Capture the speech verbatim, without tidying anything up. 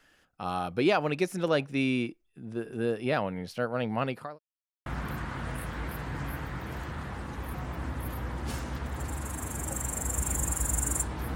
Uh, but yeah, when it gets into like the, the, the, yeah, when you start running Monte Carlo.